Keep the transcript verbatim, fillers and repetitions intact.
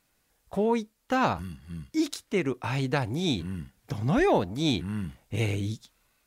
こういった生きてる間にどのように、うんえー、